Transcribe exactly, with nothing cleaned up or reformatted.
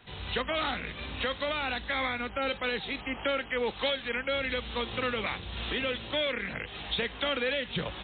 Chocobar, Chocobar acaba de anotar para el City Torque, buscó el de honor y lo encontró, no va. Vino el córner, sector derecho.